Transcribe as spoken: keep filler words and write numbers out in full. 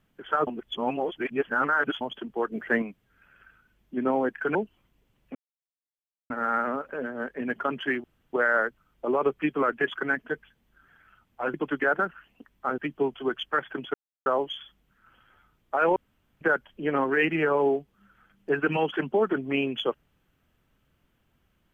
It's almost yes, and that's the most important thing. You know, it can uh, uh, in a country where a lot of people are disconnected, are people together, are people to express themselves. I hope that, you know, radio is the most important means of